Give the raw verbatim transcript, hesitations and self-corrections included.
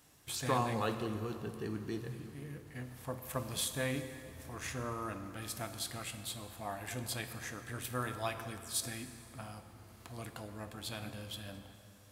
strong likelihood that they would be there? From, from the state, for sure, and based on discussions so far, I shouldn't say for sure, it appears very likely the state uh, political representatives and